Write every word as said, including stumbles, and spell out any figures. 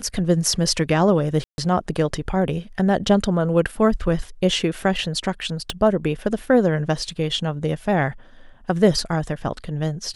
convinced Mister Galloway that he was not the guilty party, and that gentleman would forthwith issue fresh instructions to Butterby for the further investigation of the affair. Of this Arthur felt convinced.